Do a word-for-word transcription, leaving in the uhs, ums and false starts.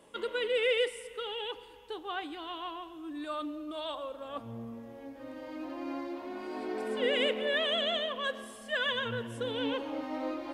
Близко твоя Леонора, к тебе от сердца